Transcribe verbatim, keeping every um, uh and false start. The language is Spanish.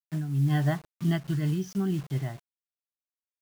denominada naturalismo literario.